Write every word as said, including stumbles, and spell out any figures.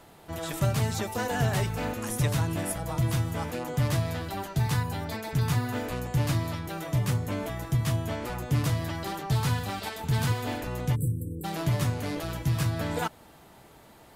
شفري شفري استخان صبا